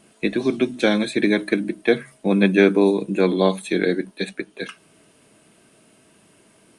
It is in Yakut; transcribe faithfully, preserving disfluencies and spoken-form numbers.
Ити курдук Дьааҥы сиригэр кэлбиттэр, уонна дьэ бу дьоллоох сири эбит тэспиттэр